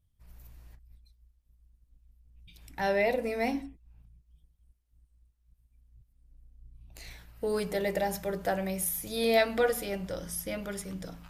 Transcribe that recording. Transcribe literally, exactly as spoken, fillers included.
A ver, dime. Uy, teletransportarme cien por ciento, cien por ciento.